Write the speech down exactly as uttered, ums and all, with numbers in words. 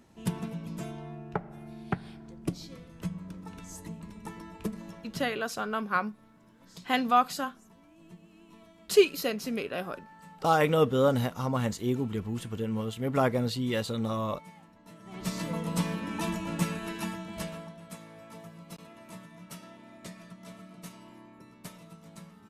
I taler sådan om ham. Han vokser ti centimeter i højden. Der er ikke noget bedre, end ham og hans ego bliver boostet på den måde. Som jeg plejer gerne at sige, altså når...